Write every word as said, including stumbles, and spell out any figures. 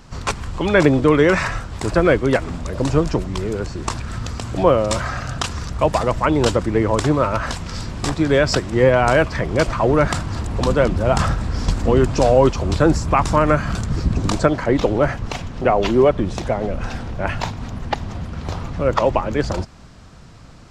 咁你令到你咧就真係個人唔係咁想做嘢嘅時，咁啊狗爸嘅反應係特別厲害添啊！好似你一食嘢啊，一停一唞咧，咁啊真係唔使啦，我要再重新 start 翻啦，重新啟動咧，又要一段時間㗎啦，啊！因為狗爸啲神。